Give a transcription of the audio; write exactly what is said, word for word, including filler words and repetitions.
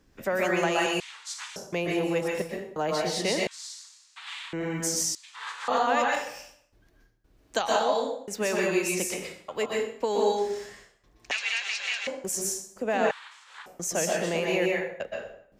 very, very late, mainly with relationships. And like the old is where we used to get with people. And we don't talk about social media.